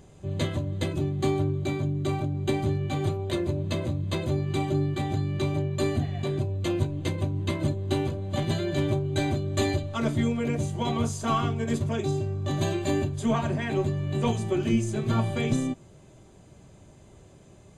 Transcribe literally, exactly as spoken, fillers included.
On a few minutes, one more song in this place. Too hard to handle those police in my face.